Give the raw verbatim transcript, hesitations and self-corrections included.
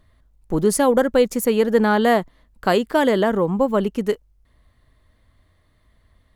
புதுசா உடற்பயிற்சி செய்யறதுனால கை கால் எல்லாம் ரொம்ப வலிக்குது.